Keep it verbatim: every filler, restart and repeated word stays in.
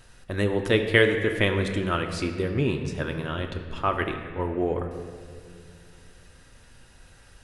and they will take care that their families do not exceed their means, having an eye to poverty or war.